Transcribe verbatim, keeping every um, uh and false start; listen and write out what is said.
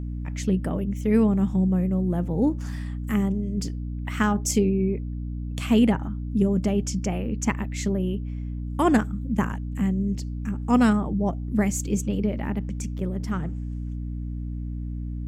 actually going through on a hormonal level, and how to cater your day-to-day to actually honor that and uh, honor what rest is needed at a particular time.